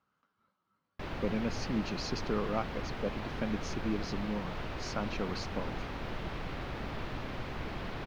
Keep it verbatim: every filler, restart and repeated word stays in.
But in a siege his sister Urracas better defended city of Zamora, Sancho was thought.